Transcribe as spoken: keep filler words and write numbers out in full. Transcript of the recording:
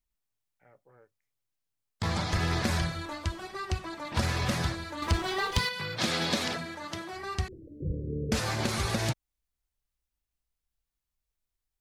at work.